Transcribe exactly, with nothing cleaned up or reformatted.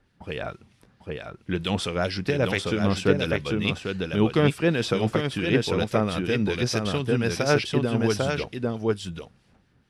Montréal. Montréal. Le don sera ajouté à la facture mensuelle de l'abonné, mais aucun frais ne seront facturés pour le temps d'antenne de réception du message et d'envoi du don.